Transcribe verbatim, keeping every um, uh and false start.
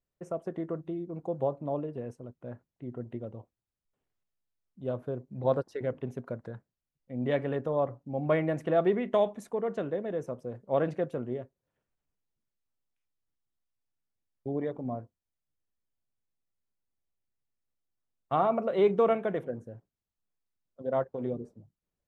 हिसाब से T twenty उनको बहुत नॉलेज है ऐसा लगता है टी ट्वेंटी का तो, या फिर बहुत अच्छे कैप्टनशिप करते हैं इंडिया के लिए तो। और मुंबई इंडियंस के लिए अभी भी टॉप स्कोरर चल रहे हैं मेरे हिसाब से, ऑरेंज कैप चल रही है सूर्य कुमार। हाँ मतलब एक दो रन का डिफरेंस है विराट कोहली और इसमें।